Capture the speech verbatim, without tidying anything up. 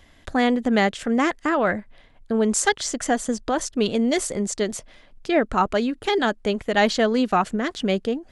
planned the match from that hour, and when such success has blessed me in this instance, dear papa, you cannot think that I shall leave off matchmaking.